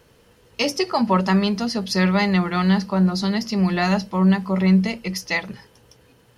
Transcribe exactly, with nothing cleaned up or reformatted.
Este comportamiento se observa en neuronas cuando son estimuladas por una corriente externa.